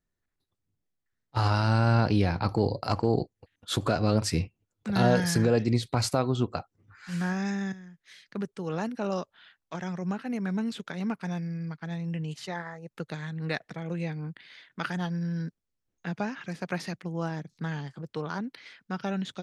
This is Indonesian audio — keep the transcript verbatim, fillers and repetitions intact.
Ah, iya, aku aku suka banget sih. Eh, Nah, segala jenis pasta aku suka. nah, kebetulan kalau orang rumah kan ya memang sukanya makanan makanan Indonesia gitu kan, nggak terlalu yang makanan apa resep-resep luar. Nah, kebetulan makanan suka